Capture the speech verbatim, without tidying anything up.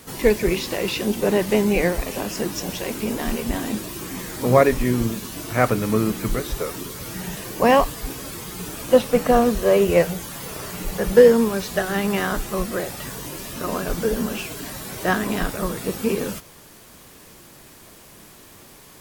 two or three stations, but have been here, as I said, since eighteen ninety-nine. Well, why did you happen to move to Bristow? Well, just because the, uh, the boom was dying out over it. The oil boom was dying out over at Depew.